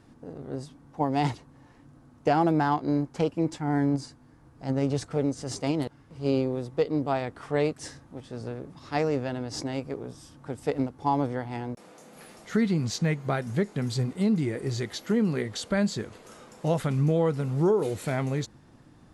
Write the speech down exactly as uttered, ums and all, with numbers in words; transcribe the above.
this poor man, down a mountain, taking turns, and they just couldn't sustain it. He was bitten by a krait, which is a highly venomous snake. It was, could fit in the palm of your hand. Treating snakebite victims in India is extremely expensive, often more than rural families.